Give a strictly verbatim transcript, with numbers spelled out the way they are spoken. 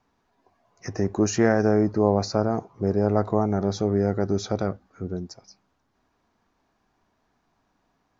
Eta ikusia edo aditua bazara, berehalakoan arazo bilakatu zara eurentzat.